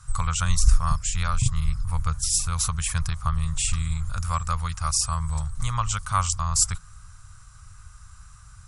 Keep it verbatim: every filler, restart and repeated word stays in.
koleżeństwa, przyjaźni wobec osoby świętej pamięci Edwarda Wojtasa, bo niemalże każda z tych